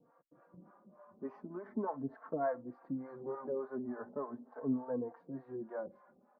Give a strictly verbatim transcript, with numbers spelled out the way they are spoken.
The solution I've described is to use Windows or your hosts on Linux as your guest.